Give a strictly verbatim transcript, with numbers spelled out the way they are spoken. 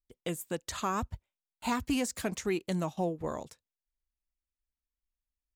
as the top happiest country in the whole world.